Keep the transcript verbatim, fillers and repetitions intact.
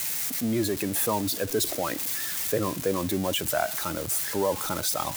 music and films at this point. They don't they don't do much of that kind of Baroque kind of style.